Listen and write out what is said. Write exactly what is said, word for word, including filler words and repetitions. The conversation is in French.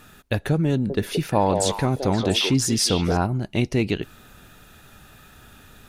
La commune de Pfifford du canton de Chézy-sur-Marne intégrée.